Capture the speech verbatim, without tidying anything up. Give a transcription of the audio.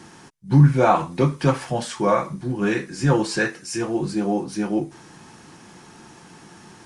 Boulevard Docteur François Bourret, zéro sept, zéro zéro zéro.